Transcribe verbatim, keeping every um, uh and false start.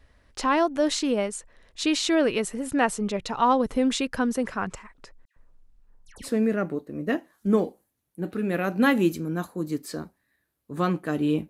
Child though she is, she surely is his messenger to all with whom she comes in contact. Своими работами, да? Но, например, одна ведьма находится в Анкаре,